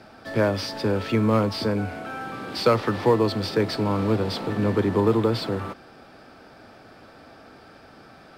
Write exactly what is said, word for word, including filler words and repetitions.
Past a few months and suffered for those mistakes along with us, but nobody belittled us or